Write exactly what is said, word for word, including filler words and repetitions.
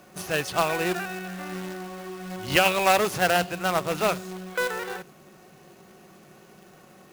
Sizi çağlayıp yağları serhəddindən atacaq.